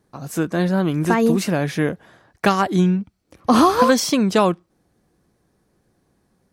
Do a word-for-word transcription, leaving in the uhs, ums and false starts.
两个字，但是他名字读起来是嘎音。他的姓叫